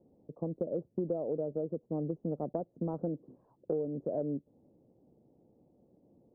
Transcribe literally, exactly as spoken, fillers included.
kommt der echt wieder oder soll ich jetzt mal ein bisschen Rabatt machen? Und ähm,